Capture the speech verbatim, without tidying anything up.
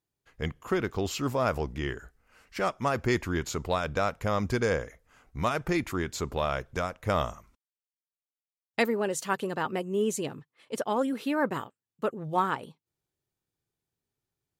and critical survival gear. Shop my patriot supply dot com today. my patriot supply dot com. Everyone is talking about magnesium. It's all you hear about. But why?